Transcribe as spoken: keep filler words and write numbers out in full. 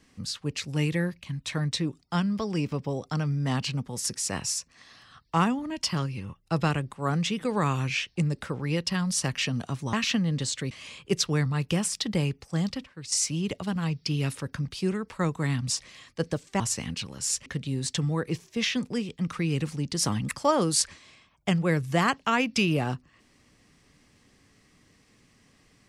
which later can turn to unbelievable, unimaginable success. I want to tell you about a grungy garage in the Koreatown section of the fashion industry. It's where my guest today planted her seed of an idea for computer programs that the Los Angeles could use to more efficiently and creatively design clothes, and where that idea